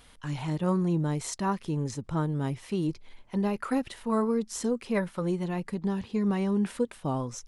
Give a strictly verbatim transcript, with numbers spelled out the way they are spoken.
I had only my stockings upon my feet, and I crept forward so carefully that I could not hear my own footfalls.